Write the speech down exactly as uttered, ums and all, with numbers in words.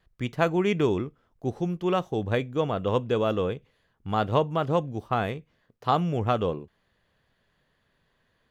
পিঠাগুৰি দৌল কুসুমটোলা সৌভাগ্য মাধৱ দেৱালয় মাধৱ মাধৱ গোসাঁই থামমুঢ়াদল